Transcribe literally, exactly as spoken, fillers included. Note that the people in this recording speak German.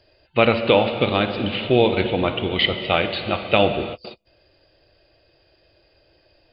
war das Dorf bereits in vorreformatorischer Zeit nach Daubitz